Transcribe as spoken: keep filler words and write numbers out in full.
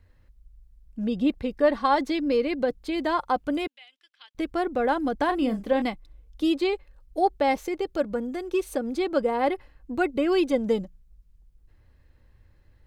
मिगी फिकर हा जे मेरे बच्चे दा अपने बैंक खाते पर बड़ा मता नियंत्रण ऐ की जे ओह् पैसे दे प्रबंधन गी समझे बगैर बड्डे होई जंदे न।